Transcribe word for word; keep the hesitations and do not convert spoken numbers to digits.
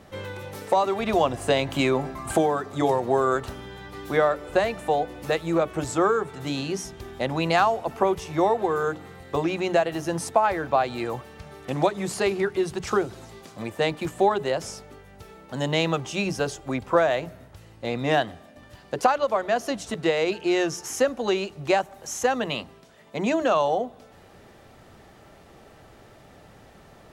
Father, we do want to thank you for your word. We are thankful that you have preserved these, and we now approach your word believing that it is inspired by you, and what you say here is the truth. And we thank you for this. In the name of Jesus, we pray. Amen. The title of our message today is simply Gethsemane. And you know